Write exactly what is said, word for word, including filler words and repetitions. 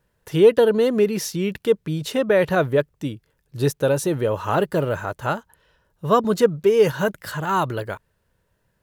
Theatre में मेरी seat के पीछे बैठा व्यक्ति जिस तरह से व्यवहार कर रहा था वह मुझे बेहद खराब लगा।